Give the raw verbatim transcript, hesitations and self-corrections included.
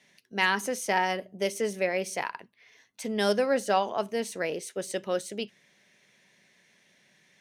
Massa said, "This is very sad. To know the result of this race was supposed to be